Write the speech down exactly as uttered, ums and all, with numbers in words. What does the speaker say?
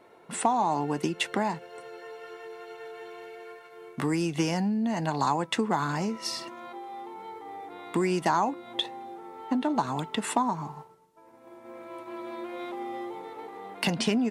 fall with each breath. Breathe in and allow it to rise. Breathe out and allow it to fall. Continue